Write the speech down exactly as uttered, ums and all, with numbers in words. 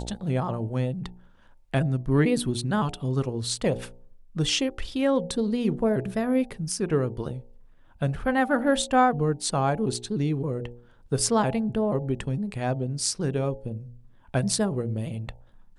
constantly on a wind, and the breeze was not a little stiff. The ship heeled to leeward very considerably, and whenever her starboard side was to leeward, the sliding door between the cabins slid open, and so remained,